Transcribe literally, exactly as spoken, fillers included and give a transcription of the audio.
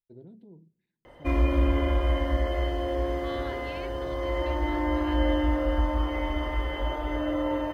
ना तो हाँ ये तो जिसके पास